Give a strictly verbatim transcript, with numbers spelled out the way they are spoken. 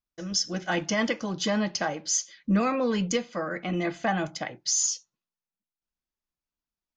with identical genotypes normally differ in their phenotypes.